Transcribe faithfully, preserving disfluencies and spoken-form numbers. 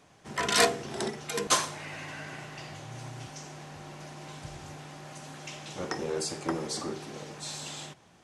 Até essa aqui não escutamos.